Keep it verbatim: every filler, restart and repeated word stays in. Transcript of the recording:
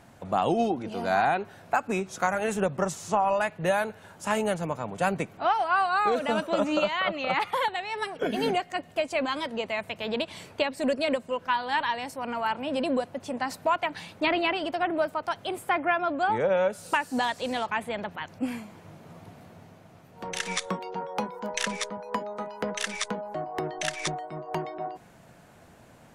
bau gitu yeah. kan. Tapi sekarang ini sudah bersolek dan saingan sama kamu, cantik. Oh, oh, oh, dapat pujian ya. Tapi emang ini udah ke kece banget gitu efeknya. Jadi tiap sudutnya udah full color alias warna-warni. Jadi buat pecinta spot yang nyari-nyari gitu kan buat foto Instagramable, yes. pas banget ini lokasi yang tepat.